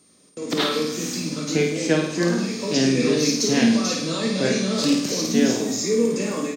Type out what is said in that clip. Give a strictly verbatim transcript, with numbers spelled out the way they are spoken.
Take shelter in this tent, but keep still.